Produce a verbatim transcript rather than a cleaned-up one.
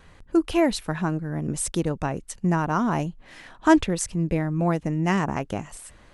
Who cares for hunger and mosquito bites? Not I. Hunters can bear more than that, I guess.